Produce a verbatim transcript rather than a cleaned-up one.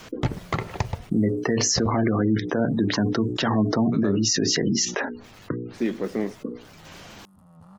Mais tel sera le résultat de bientôt quarante ans de vie socialiste. C'est les poissons.